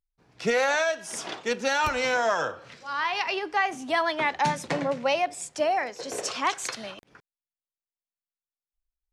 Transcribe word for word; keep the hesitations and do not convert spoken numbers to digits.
Kids, get down here. Why are you guys yelling at us when we're way upstairs? Just text me.